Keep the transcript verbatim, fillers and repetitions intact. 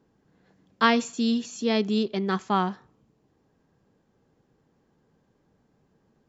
I C C I D and NAFA